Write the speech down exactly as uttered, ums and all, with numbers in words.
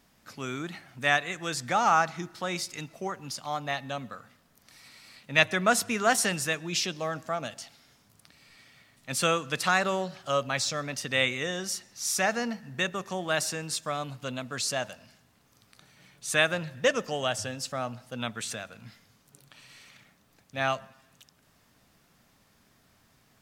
conclude that it was God who placed importance on that number, and that there must be lessons that we should learn from it. And so the title of my sermon today is Seven Biblical Lessons from the Number Seven. Seven Biblical Lessons from the Number Seven. Now,